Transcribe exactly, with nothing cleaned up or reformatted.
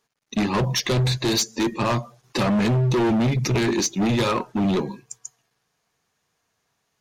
Die Hauptstadt des Departamento Mitre ist Villa Unión.